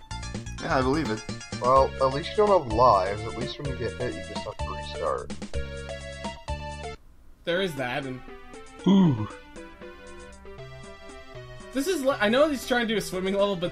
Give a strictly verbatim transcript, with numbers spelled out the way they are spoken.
Yeah, I believe it. Well, at least you don't have lives. At least when you get hit, you just have to restart. There is that, and... Ooh. This is... I know he's trying to do a swimming level, but